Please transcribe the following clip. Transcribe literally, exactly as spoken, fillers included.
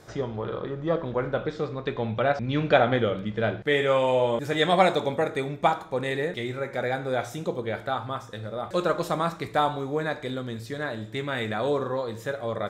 Boludo. Hoy en día con cuarenta pesos no te compras ni un caramelo, literal. Pero te salía más barato comprarte un pack, ponele, que ir recargando de a cinco porque gastabas más, es verdad. Otra cosa más que estaba muy buena, que él lo menciona, el tema del ahorro, el ser ahorrativo.